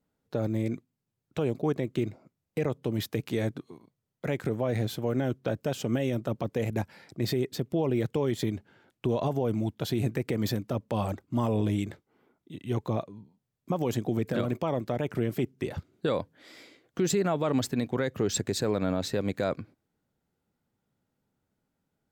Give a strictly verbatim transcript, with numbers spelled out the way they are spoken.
Tää niin, toi on kuitenkin erottumistekijä, että rekryvaiheessa voi näyttää, että tässä on meidän tapa tehdä, niin se, se puoli ja toisin tuo avoimuutta siihen tekemisen tapaan, malliin, joka mä voisin kuvitella, Joo. niin parantaa rekryjen fittiä. Joo. Kyllä siinä on varmasti niin kuin rekryissäkin sellainen asia, mikä